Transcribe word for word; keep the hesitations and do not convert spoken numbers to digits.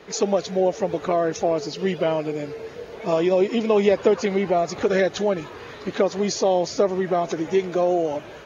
So much more from Bakari as far as his rebounding. And, uh, you know, even though he had thirteen rebounds, he could have had twenty because we saw several rebounds that he didn't go or